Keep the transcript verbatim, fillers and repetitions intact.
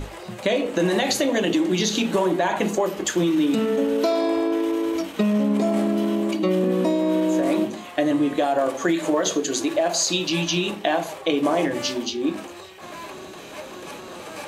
Okay, then the next thing we're going to do, we just keep going back and forth between the thing, and then we've got our pre-chorus, which was the F, C, G, G, F, A minor, G, G.